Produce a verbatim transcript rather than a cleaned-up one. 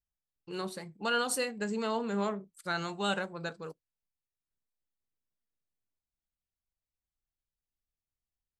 No sé. Bueno, no sé, decime vos mejor. O sea, no puedo responder por